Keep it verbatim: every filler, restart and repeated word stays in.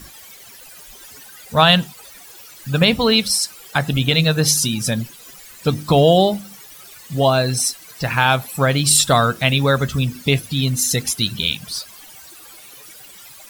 Ryan, the Maple Leafs at the beginning of this season, the goal was to have Freddie start anywhere between fifty and sixty games.